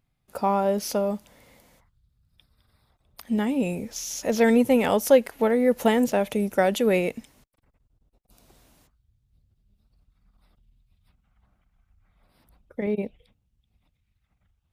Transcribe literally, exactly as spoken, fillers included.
cause. So nice. Is there anything else? Like, what are your plans after you graduate? Great.